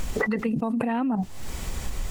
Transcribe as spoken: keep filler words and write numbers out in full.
Você tem que comprar, mano.